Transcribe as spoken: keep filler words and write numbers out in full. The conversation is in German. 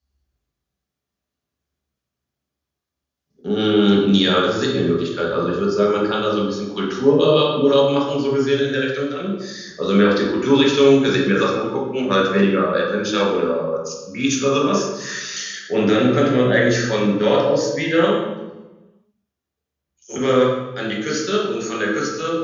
Hm, ja, das ist sicher eine Möglichkeit. Also ich würde sagen, man kann da so ein bisschen Kultururlaub machen, so gesehen in der Richtung dann. Also mehr auf die Kulturrichtung, sich mehr Sachen angucken, halt weniger Adventure oder Beach oder sowas. Und dann könnte man eigentlich von dort aus wieder rüber an die Küste und von der Küste